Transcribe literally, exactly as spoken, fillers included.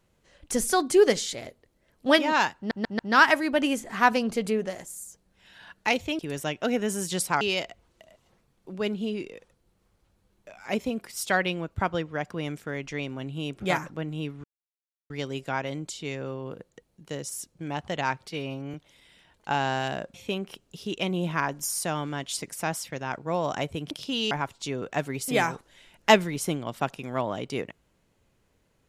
to still do this shit. When yeah. n- n- not everybody's having to do this. I think he was like, okay, this is just how he, when he, I think starting with probably Requiem for a Dream, when he, yeah. when he really got into this method acting, uh, I think he, and he had so much success for that role. I think he I have to do every single, yeah. every single fucking role I do.